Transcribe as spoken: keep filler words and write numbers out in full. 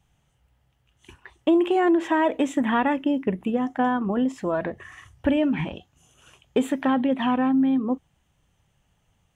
इनके अनुसार इस धारा की कृतियाँ का मूल स्वर प्रेम है। इस काव्य धारा में मुख्य